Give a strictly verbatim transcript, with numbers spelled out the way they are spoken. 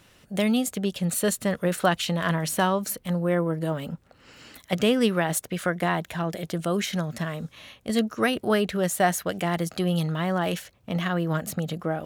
There needs to be consistent reflection on ourselves and where we're going. A daily rest before God, called a devotional time, is a great way to assess what God is doing in my life and how He wants me to grow.